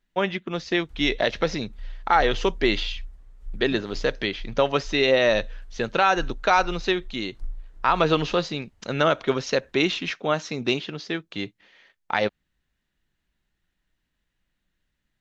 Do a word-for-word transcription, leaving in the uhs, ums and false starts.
onde que não sei o que. É tipo assim, ah, eu sou peixe. Beleza, você é peixe. Então você é centrado, educado, não sei o que. Ah, mas eu não sou assim. Não, é porque você é peixes com ascendente, não sei o que. Aí